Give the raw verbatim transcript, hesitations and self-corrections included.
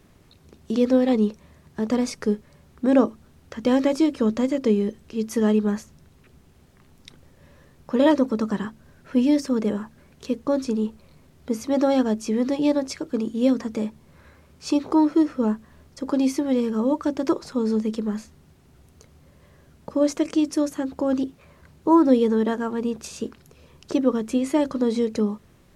家の裏に新しく室縦穴住居を建てたという記述があります。これらのことから富裕層では結婚時に娘の親が自分の家の近くに家を建て、新婚夫婦はそこに住む例が多かったと想像できます。こうした記述を参考に王の家の裏側に位置し、規模が小さいこの住居を